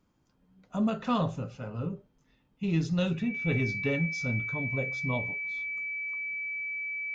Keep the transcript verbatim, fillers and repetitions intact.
A MacArthur Fellow, he is noted for his dense and complex novels.